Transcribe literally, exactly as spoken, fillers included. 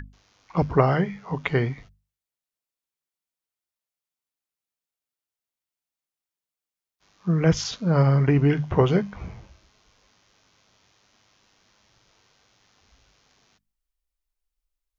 apply. Okay. Let's uh, rebuild project.